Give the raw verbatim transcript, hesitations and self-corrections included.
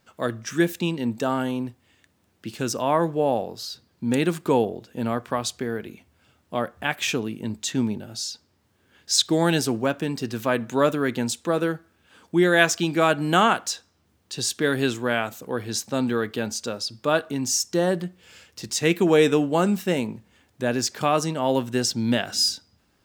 are drifting and dying because our walls, made of gold in our prosperity, are actually entombing us. Scorn is a weapon to divide brother against brother. We are asking God not to spare his wrath or his thunder against us, but instead to take away the one thing that is causing all of this mess,